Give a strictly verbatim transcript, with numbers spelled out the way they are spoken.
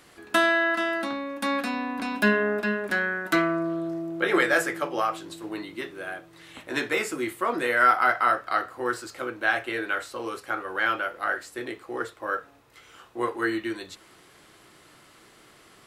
But anyway, that's a couple options for when you get to that. And then basically from there, our, our, our chorus is coming back in and our solo is kind of around our, our extended chorus part where, where you're doing the